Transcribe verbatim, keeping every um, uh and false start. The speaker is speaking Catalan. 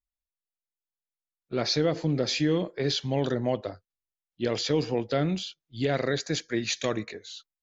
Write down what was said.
La seva fundació és molt remota i als seus voltants hi ha restes prehistòriques.